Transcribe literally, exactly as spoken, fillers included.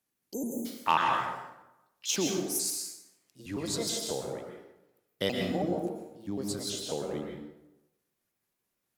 I choose user story and move user story